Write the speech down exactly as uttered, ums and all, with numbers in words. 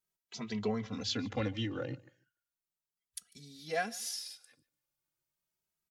something going from a certain point of view, right? Yes.